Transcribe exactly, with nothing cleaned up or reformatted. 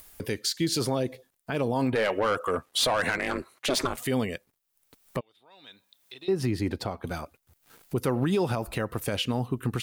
with excuses like, I had a long day at work, or sorry, honey, I'm just not feeling it. But with Roman, it is easy to talk about. With a real healthcare professional who can prescribe